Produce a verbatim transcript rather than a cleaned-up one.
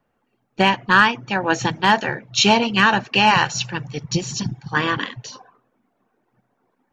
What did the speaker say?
That night there was another jetting out of gas from the distant planet.